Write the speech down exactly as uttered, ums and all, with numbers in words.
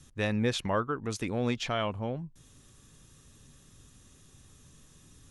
Then Miss Margaret was the only child home?